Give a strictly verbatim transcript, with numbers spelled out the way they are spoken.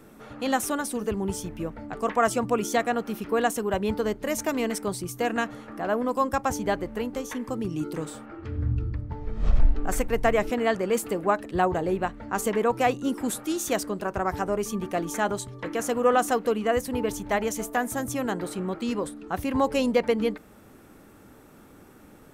En la zona sur del municipio, la corporación policíaca notificó el aseguramiento de tres camiones con cisterna, cada uno con capacidad de treinta y cinco mil litros. La secretaria general del Estehuac, Laura Leiva, aseveró que hay injusticias contra trabajadores sindicalizados, ya que aseguró las autoridades universitarias están sancionando sin motivos. Afirmó que independientemente